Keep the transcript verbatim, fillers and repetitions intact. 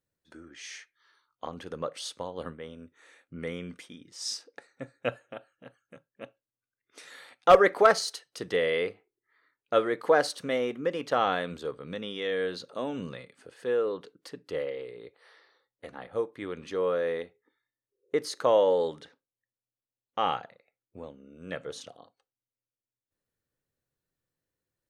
boosh, onto the much smaller main main piece. A request today, a request made many times over many years, only fulfilled today, and I hope you enjoy. It's called I Will Never Stop.